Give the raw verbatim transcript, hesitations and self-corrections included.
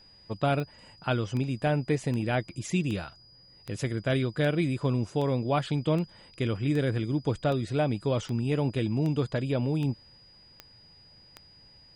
derrotar a los militantes en Irak y Siria. El secretario Kerry dijo en un foro en Washington que los líderes del grupo Estado Islámico asumieron que el mundo estaría muy